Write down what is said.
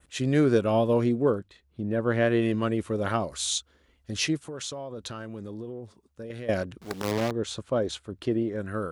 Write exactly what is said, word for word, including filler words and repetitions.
She knew that although he worked, he never had any money for the house, and she foresaw the time when the little they had would no longer suffice for Kitty and her.